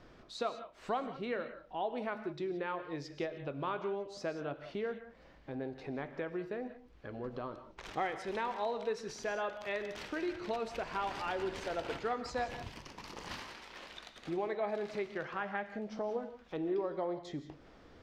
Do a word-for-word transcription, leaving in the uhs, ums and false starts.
So from here, all we have to do now is get the module, set it up here, and then connect everything, and we're done. All right, so now all of this is set up and pretty close to how I would set up a drum set. You want to go ahead and take your hi-hat controller, and you are going to